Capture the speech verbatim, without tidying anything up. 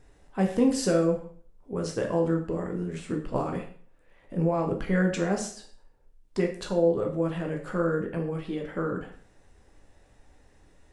"I think so," was the elder brother's reply. And while the pair dressed, Dick told of what had occurred and what he had heard.